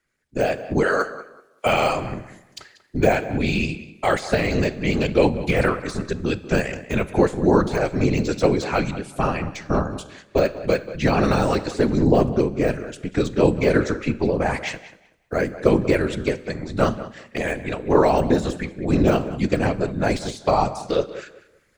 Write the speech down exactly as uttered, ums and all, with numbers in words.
that we're um, that we are saying that being a go-getter isn't a good thing. And of course, words have meanings. It's always how you define terms. But but John and I like to say we love go-getters because go-getters are people of action, right? Go-getters get things done. And you know, we're all business people. We know you can have the nicest thoughts, the